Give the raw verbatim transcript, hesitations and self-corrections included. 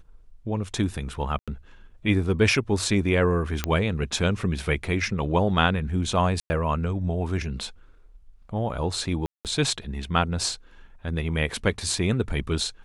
One of two things will happen. Either the bishop will see the error of his way and return from his vacation a well man in whose eyes there are no more visions, or else he will persist in his madness, and then he may expect to see in the papers